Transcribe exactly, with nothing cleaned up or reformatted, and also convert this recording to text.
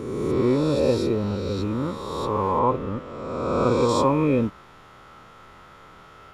S N I, perquè som